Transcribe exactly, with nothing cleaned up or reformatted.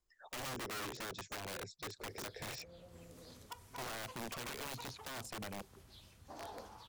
I know the route, so I just ran it as just quick as I could. Yeah, I think it was just far too many.